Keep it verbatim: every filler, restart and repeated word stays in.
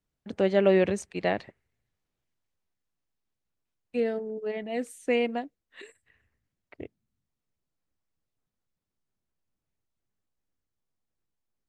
Cierto, ella lo vio respirar. Qué buena escena. Qué-